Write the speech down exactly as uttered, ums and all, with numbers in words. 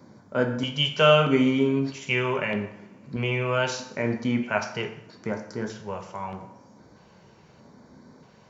A digital weighing scale and numerous empty plastic bottles were found.